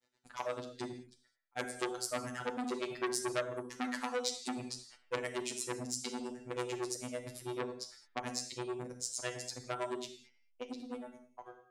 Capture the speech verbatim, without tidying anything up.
college students. I've focused on helping to increase the number of college students that are interested in STEAM majors and fields, by STEAM, science, technology, engineering, art,